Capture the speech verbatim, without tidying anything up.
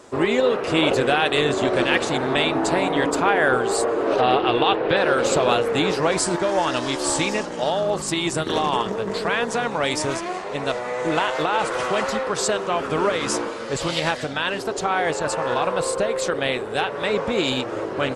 Real key to that is you can actually maintain your tires uh, a lot better, so as these races go on, and we've seen it all season long, the Trans Am races in the last twenty percent of the race is when you have to manage the tires. That's when a lot of mistakes are made. That may be when